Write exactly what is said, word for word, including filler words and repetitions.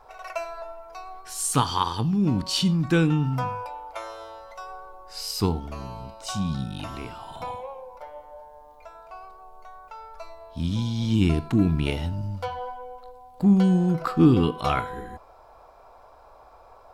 洒木青灯送寂寥，一夜不眠孤客耳。